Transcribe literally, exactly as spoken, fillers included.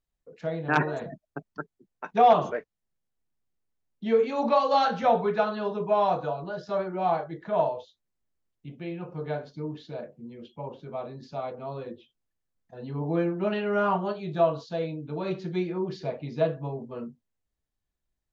Training away. Don, you you got that job with Daniel the Bar, Don. Let's have it right, because you'd been up against Usyk and you were supposed to have had inside knowledge. And you were going, running around, weren't you, Don, saying the way to beat Usyk is head movement.